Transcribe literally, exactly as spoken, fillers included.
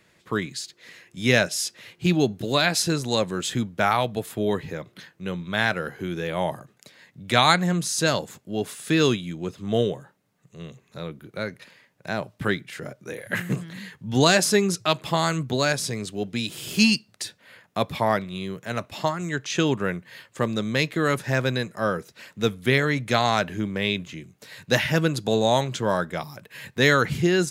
priest. Yes, he will bless his lovers who bow before him, no matter who they are. God himself will fill you with more. Mm, that'll, that'll, that'll preach right there. Mm-hmm. Blessings upon blessings will be heaped upon you and upon your children from the maker of heaven and earth, the very God who made you. The heavens belong to our God. They are his